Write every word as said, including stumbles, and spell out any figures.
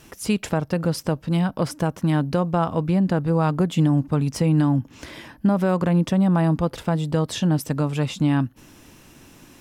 sekcji czwartego stopnia ostatnia doba objęta była godziną policyjną. Nowe ograniczenia mają potrwać do trzynastego września.